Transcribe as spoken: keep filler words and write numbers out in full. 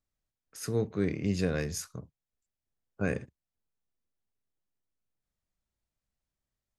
すごくいいじゃないですか。はい。